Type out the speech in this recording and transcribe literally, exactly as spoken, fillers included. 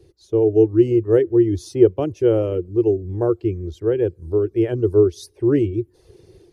So we'll read right where you see a bunch of little markings right at ver- the end of verse three.